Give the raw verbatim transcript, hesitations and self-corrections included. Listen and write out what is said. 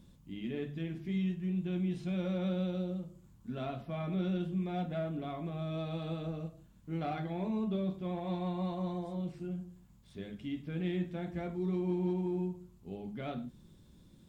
Il était le fils d'une demi-sœur, la fameuse Madame Larmeur, la grande Hortense, celle qui tenait un caboulot au gars